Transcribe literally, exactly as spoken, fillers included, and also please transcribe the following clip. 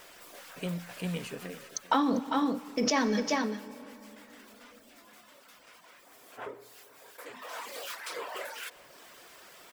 给你给你免学费。哦哦，是这样的，这样的。